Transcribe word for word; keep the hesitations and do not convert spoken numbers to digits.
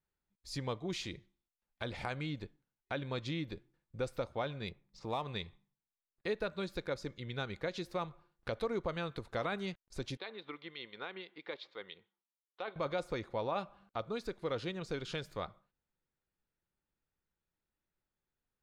всемогущий, Аль-Хамид, Аль-Маджид, достохвальный, славный. Это относится ко всем именам и качествам, которые упомянуты в Коране в сочетании с другими именами и качествами. Так богатство и хвала относятся к выражениям совершенства.